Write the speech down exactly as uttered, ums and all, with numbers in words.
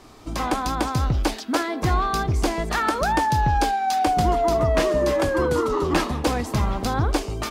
My dog says, "Ah, woo!" Or Sava.